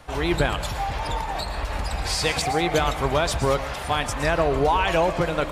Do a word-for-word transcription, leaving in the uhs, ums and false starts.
Rebound. Sixth rebound for Westbrook. Finds Neto wide open in the